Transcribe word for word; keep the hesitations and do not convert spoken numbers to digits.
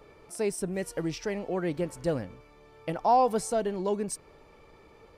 Say submits a restraining order against Dylan, and all of a sudden Logan